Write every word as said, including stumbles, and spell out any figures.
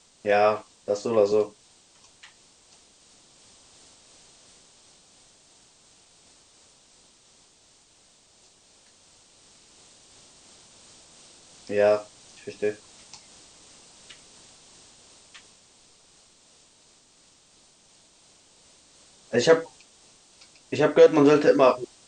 Ja, das so oder so. Ja, ich verstehe. Also ich habe ich hab gehört, man sollte immer